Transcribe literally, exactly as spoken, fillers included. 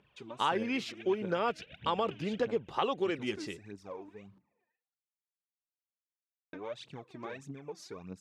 Irish ওই নাচ আমার দিনটাকে ভালো করে দিয়েছে। Eu acho que é o que mais me emociona.